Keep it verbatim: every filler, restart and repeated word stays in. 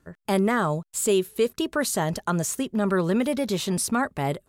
And now, save fifty percent on the Sleep Number limited edition smart bed